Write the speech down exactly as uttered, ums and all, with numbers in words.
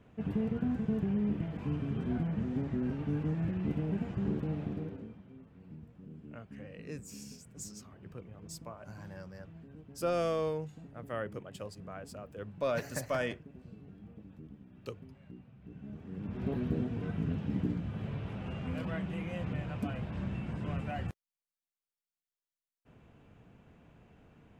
Okay, it's this is hard to put me on the spot. I know, man. So I've already put my Chelsea bias out there, but despite the whenever I dig in, man, I'm like going back.